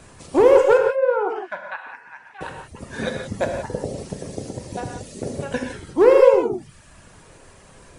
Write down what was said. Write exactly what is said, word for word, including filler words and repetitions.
Woohoo! Woo!